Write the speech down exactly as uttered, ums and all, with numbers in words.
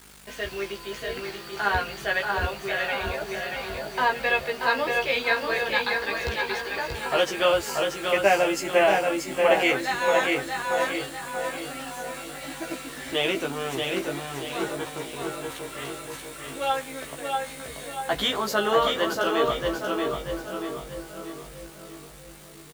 ser muy difícil, muy difícil um, saber cómo um, cuidar a ellos, um, pero pensamos um, que ella fue una atracción turística. Hola chicos, hola chicos, ¿qué tal la visita? La visita por aquí, por aquí, por aquí. Negrito, negrito, negrito. Aquí un saludo de nuestro amigo, de nuestro amigo, de nuestro amigo.